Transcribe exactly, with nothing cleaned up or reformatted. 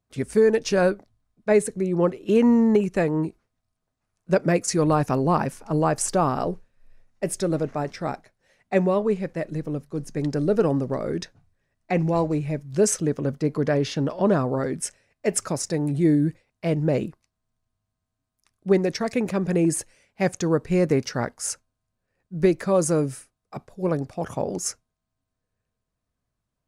to your furniture. Basically, you want anything that makes your life a life, a lifestyle, it's delivered by truck. And while we have that level of goods being delivered on the road, and while we have this level of degradation on our roads, it's costing you and me. When the trucking companies have to repair their trucks because of appalling potholes,